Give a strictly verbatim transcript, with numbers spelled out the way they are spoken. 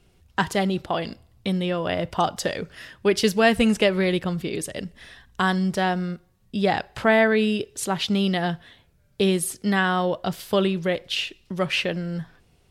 at any point in the O A part two, which is where things get really confusing. And um, yeah, Prairie slash Nina is now a fully rich Russian